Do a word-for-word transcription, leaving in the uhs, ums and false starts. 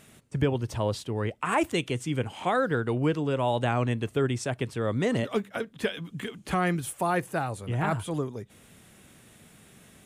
to be able to tell a story. I think it's even harder to whittle it all down into thirty seconds or a minute. Uh, uh, t- times five thousand, yeah. Absolutely.